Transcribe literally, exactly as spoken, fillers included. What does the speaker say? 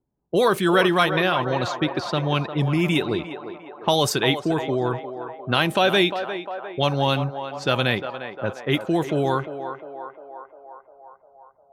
Or if you're ready right now and want to speak to someone immediately, call us at eight four four, nine five eight, one one seven eight. That's eight four four,